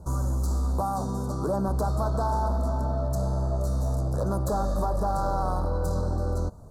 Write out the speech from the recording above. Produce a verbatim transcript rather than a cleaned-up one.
Вау, время как вода, время как вода.